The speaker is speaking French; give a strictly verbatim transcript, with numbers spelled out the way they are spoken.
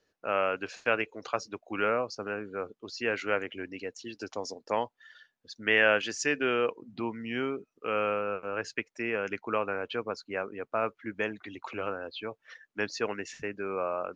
euh, de faire des contrastes de couleurs. Ça m'arrive aussi à jouer avec le négatif de temps en temps. Mais euh, j'essaie de d'au mieux euh, respecter euh, les couleurs de la nature parce qu'il y a, il y a pas plus belle que les couleurs de la nature, même si on essaie de, euh,